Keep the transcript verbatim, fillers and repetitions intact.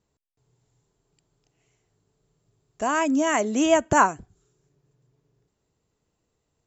таня лето